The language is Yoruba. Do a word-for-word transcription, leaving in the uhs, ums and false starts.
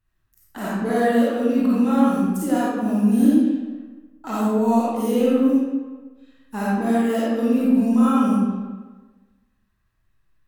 Àpẹẹrẹ onígun márùn-ún tí a kùn ní àwọ̀ eérú. Àpẹẹrẹ onígun márùn-ún